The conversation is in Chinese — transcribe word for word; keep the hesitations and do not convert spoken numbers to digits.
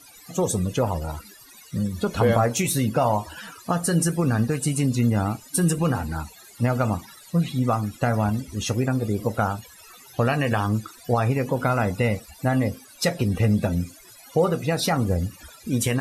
做什么就好了，嗯，就坦白据实以告啊。啊，政治不难，对基进军啊，政治不难啊。你要干嘛？我希望台湾属于咱个国家，和咱的人活迄个国家内底，咱的接近天堂，活得比较像人。以前呢。